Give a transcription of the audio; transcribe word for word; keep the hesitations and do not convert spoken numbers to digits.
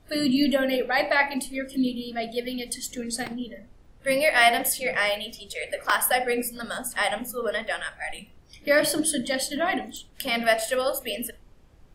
food you donate right back into your community by giving it to students that need it. Bring your items to your I N E teacher. The class that brings in the most items will win a donut party. Here are some suggested items. Canned vegetables, beans,